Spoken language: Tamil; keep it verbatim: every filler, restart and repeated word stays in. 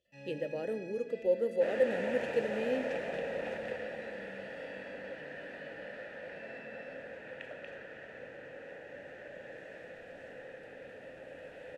இந்த வாரம் ஊருக்கு போக வார்டன் அனுமதிக்கணுமே.